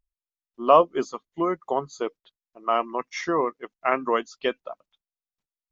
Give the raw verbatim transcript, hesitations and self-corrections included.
Love is a fluid concept and I am not sure if androids get that.